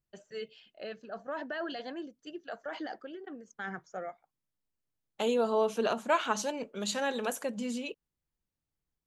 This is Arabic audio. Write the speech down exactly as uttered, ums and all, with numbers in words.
بس آه، في الافراح بقى والاغاني اللي بتيجي في الافراح لا كلنا بنسمعها بصراحة. ايوه، هو في الافراح عشان مش انا اللي ماسكه الدي جي،